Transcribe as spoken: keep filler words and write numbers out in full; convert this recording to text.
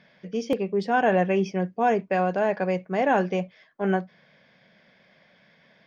Et isegi kui saarele reisinud paarid peavad aega veetma eraldi, on nad